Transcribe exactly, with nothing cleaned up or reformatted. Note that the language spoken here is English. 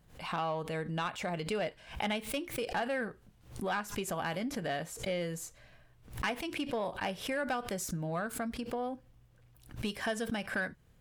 how they're not sure how to do it. And I think the other last piece I'll add into this is I think people, I hear about this more from people because of my current